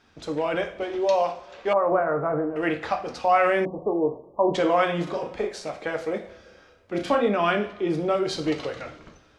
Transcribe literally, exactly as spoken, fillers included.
to ride it, but you are you are aware of having to really cut the tyre in to sort of hold your line, and you've got to pick stuff carefully. But a twenty-nine is noticeably quicker.